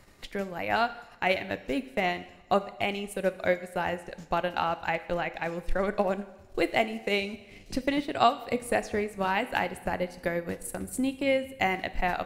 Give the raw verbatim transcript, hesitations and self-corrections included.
extra layer. I am a big fan of any sort of oversized button up. I feel like I will throw it on with anything. To finish it off, accessories wise, I decided to go with some sneakers and a pair of